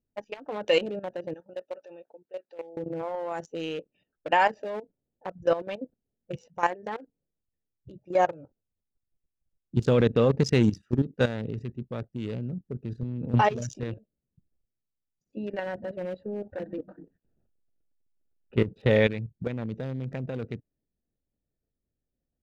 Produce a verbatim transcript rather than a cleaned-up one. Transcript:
Natación, como te dije, la natación es un deporte muy completo. Uno hace brazo, abdomen, espalda y pierna. Y sobre todo que se disfruta ese tipo de actividad, ¿no? Porque es un, un Ay, placer. sí, sí, la natación es súper rica. Qué chévere. Bueno, a mí también me encanta lo que